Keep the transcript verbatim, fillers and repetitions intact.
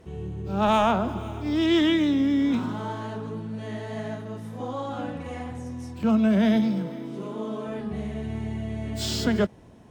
I, I will never forget your name. Your name. Sing it.